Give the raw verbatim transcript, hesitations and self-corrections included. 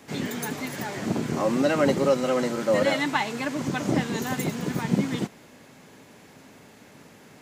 ഒന്നര മണിക്കൂർ ഒന്നര മണിക്കൂർ ഭയങ്കര